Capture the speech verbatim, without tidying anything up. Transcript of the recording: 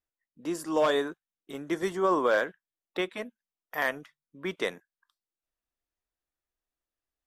These loyal individuals were taken and beaten.